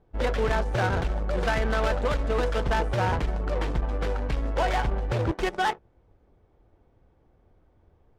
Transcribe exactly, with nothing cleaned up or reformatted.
ya kurasa, uzae na watoto weso tasa. Oya, kucheka